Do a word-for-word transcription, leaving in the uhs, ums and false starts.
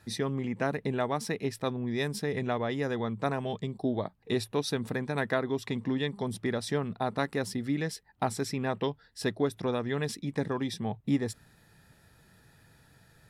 misión militar en la base estadounidense en la bahía de Guantánamo, en Cuba. Estos se enfrentan a cargos que incluyen conspiración, ataque a civiles, asesinato, secuestro de aviones y terrorismo, y des